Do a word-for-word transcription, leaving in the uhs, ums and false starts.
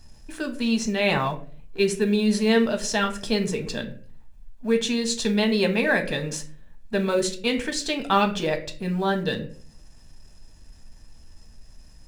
of these now is the Museum of South Kensington, which is to many Americans the most interesting object in London.